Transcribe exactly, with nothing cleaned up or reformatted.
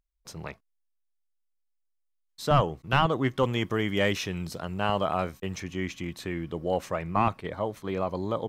Certainly. So, now that we've done the abbreviations and now that I've introduced you to the Warframe market, hopefully you'll have a little